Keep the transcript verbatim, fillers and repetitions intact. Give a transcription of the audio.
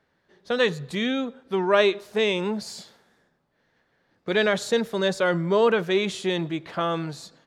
sometimes do the right things, but in our sinfulness, our motivation becomes